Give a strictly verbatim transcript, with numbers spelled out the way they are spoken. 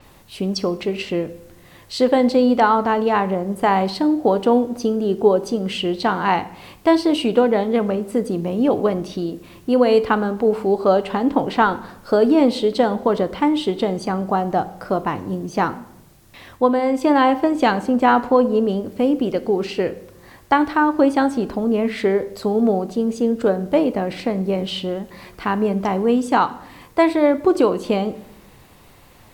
寻求支持。十分之一的澳大利亚人在生活中经历过进食障碍，但是许多人认为自己没有问题，因为他们不符合传统上和厌食症或者贪食症相关的刻板印象。我们先来分享新加坡移民菲比的故事。当他回想起童年时祖母精心准备的盛宴时，他面带微笑，但是不久前